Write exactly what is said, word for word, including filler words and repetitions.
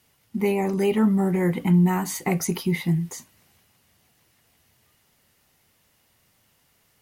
They are later murdered in mass executions.